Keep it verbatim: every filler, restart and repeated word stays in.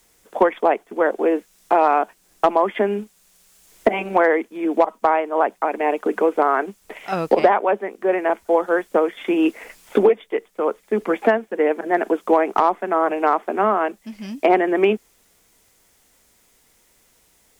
porch lights where it was uh, a motion thing where you walk by and the light automatically goes on. Okay. Well, that wasn't good enough for her, so she switched it so it's super sensitive, and then it was going off and on and off and on. Mm-hmm. And in the meantime,